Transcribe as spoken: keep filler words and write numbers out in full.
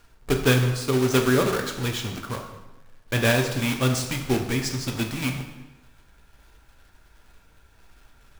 But then so was every other explanation of the crime. And as to the unspeakable baseness of the deed,